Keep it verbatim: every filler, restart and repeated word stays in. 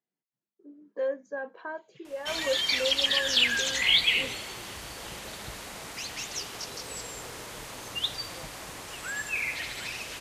The Zapatilla was minimal indeed.